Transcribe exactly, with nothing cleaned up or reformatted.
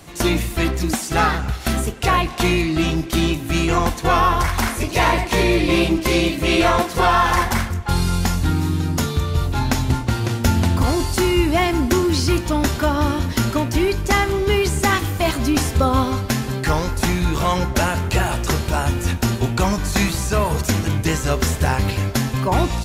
Tu fais tout cela, c'est Calculine qui vit en toi. C'est Calculine qui vit en toi. Quand tu aimes bouger ton corps, quand tu t'amuses à faire du sport, quand tu rampes à quatre pattes ou quand tu sautes des obstacles, quand